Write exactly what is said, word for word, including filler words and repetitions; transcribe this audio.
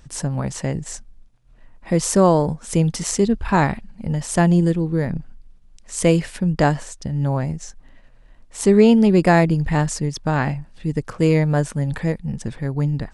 somewhere says. Her soul seemed to sit apart in a sunny little room, safe from dust and noise, serenely regarding passers-by through the clear muslin curtains of her window.